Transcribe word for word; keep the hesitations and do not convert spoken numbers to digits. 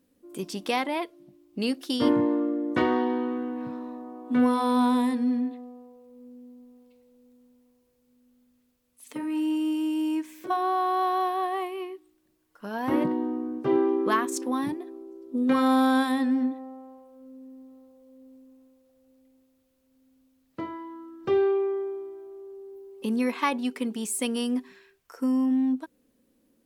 Did you get it? New key. One, three, five. Good. Last one. One, in your head, you can be singing Kumbaya.